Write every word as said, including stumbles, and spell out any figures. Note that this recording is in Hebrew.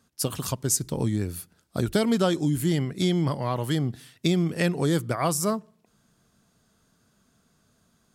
צריך לחפש את האויב. היותר מדי אויבים, אם הערבים, אם אין אויב בעזה,